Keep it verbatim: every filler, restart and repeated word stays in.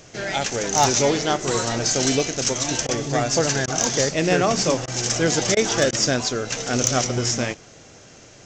Operator. Ah. There's always an operator on it, so we look at the books before you process. Put them in. Okay. And then also, there's a page head sensor on the top of this thing.